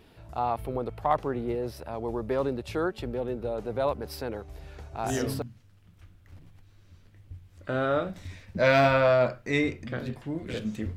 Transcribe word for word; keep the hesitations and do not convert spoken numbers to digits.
uh, from where the property is, uh, where we're building the church and building the development center. Uh, and so... euh... Euh, et okay. Du coup, je